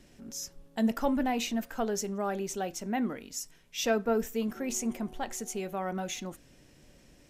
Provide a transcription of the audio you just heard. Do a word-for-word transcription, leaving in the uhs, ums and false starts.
And the combination of colours in Riley's later memories show both the increasing complexity of our emotional